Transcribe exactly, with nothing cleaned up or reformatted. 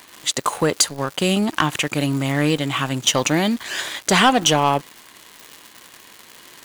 to quit working after getting married and having children, to have a job